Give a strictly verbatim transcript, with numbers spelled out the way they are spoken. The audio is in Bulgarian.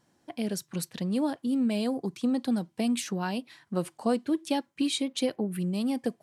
е разпространила имейл от името на Пенг Шуай, в който тя пише, че обвиненията,